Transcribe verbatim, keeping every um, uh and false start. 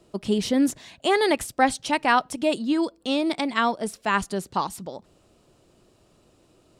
locations and an express checkout to get you in and out as fast as possible.